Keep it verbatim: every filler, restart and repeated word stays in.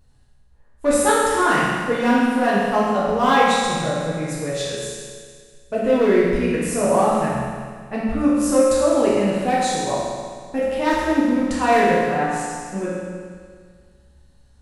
For some time her young friend felt obliged to her for these wishes, but they were repeated so often, and proved so totally ineffectual, that Catherine grew tired at last, and with